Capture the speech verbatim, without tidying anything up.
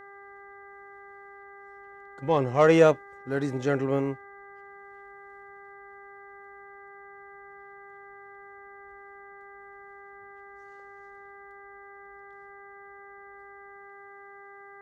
Come on, hurry up, ladies and gentlemen.